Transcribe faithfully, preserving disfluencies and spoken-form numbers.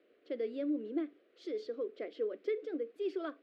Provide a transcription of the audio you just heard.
趁着烟雾弥漫，是时候展示我真正的技术了。